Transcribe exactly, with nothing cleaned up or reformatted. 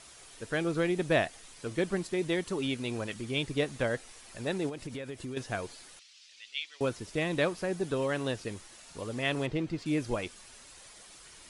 The friend was ready to bet, so Gudbrand stayed there till evening when it began to get dark, and then they went together to his house. And the neighbor was to stand outside the door and listen, while the man went in to see his wife.